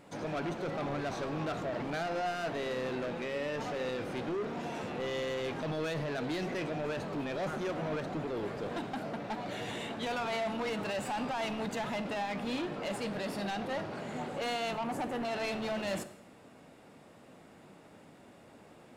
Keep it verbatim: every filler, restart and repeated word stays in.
Como has visto, estamos en la segunda jornada de lo que es eh, Fitur. Eh, ¿Cómo ves el ambiente? ¿Cómo ves tu negocio? ¿Cómo ves tu producto? Yo lo veo muy interesante, hay mucha gente aquí, es impresionante. Eh, vamos a tener reuniones